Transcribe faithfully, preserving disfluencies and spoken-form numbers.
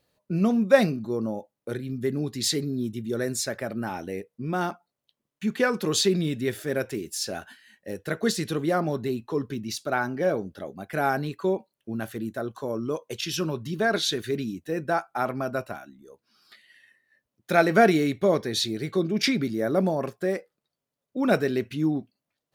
Non vengono rinvenuti segni di violenza carnale, ma più che altro segni di efferatezza. Eh, tra questi troviamo dei colpi di spranga, un trauma cranico, una ferita al collo e ci sono diverse ferite da arma da taglio. Tra le varie ipotesi riconducibili alla morte, una delle più